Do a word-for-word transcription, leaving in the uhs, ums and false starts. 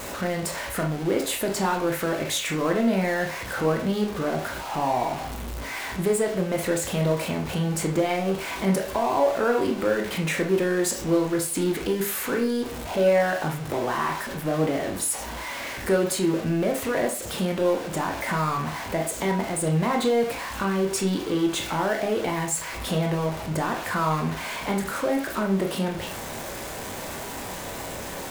Print from witch photographer extraordinaire Courtney Brooke Hall. Visit the Mithras Candle campaign today, and all early bird contributors will receive a free pair of black votives. Go to mithras candle dot com. That's M as in magic, I T H R A S, candle dot com, and click on the campaign